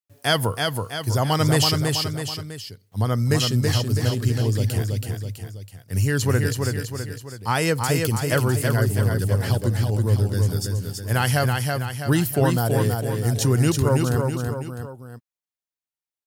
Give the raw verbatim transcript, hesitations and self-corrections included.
Ever, ever, because I'm on a mission. I'm on a mission. I'm on a mission to help as many people as I can. And here's what it is. I have taken everything I've learned about helping people grow their business, and I have reformatted it into a new program.